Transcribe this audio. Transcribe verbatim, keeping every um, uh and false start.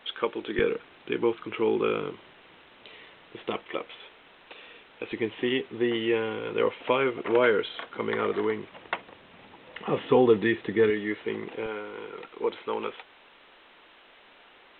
It's coupled together. They both control the, the snap flaps. As you can see, the uh, there are five wires coming out of the wing. I've soldered these together using uh, what is known as